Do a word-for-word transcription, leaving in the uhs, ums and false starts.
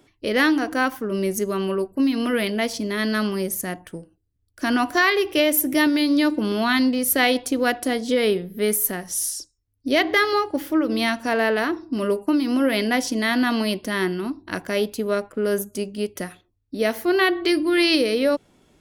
era nga kaafulumizibwa mu lukumi mu lwenda kinaana mu esatu. Kano kaali keesigamye nnyo ku muwandiisi ayitibwa Tajei Versas. Yaddamu okufulumya akalala mu lukumi mu lwenda kinaana mu etaano akayitibwa Closed Guitar. Yafuna diguli eyo